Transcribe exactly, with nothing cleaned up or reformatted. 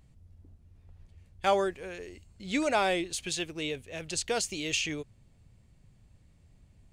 Howard, uh, you and I specifically have, have discussed the issue